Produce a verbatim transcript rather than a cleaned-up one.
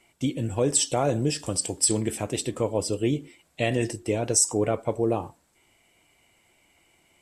Die in Holz-Stahl-Mischkonstruktion gefertigte Karosserie ähnelte der des Škoda Popular.